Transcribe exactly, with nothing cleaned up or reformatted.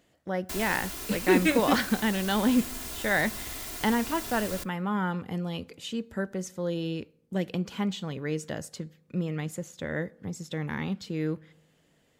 like, yeah, like I'm cool. I don't know, like, sure. And I've talked about it with my mom, and like she purposefully, like intentionally raised us to me and my sister, my sister and I, to